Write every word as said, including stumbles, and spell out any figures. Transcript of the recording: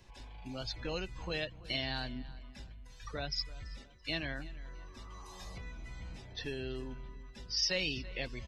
You must go to quit and press enter to save everything.